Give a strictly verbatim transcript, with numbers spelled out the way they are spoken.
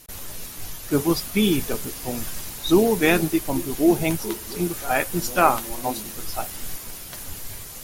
Gewusst wie: So werden Sie vom Büro-Hengst zum gefeierten Star!